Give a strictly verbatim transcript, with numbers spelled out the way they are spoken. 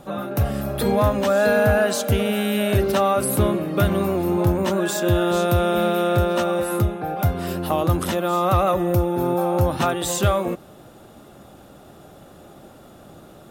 تو هم عشقی تا صبح بنوشه حالم خراب و هر شو